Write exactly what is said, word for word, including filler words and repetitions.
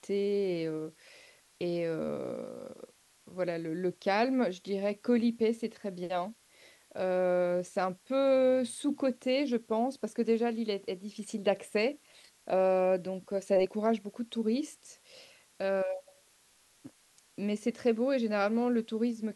et heu et heu, voilà le le calme. Je dirais Colipay, c'est très bien. Heu, c'est un peu sous-coté, je pense, parce que déjà l'île est est difficile d'accès, heu, donc heu, ça décourage beaucoup de touristes, heu mais c'est très beau et généralement le tourisme